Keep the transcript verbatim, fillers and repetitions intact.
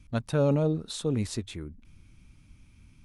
maternal solicitude.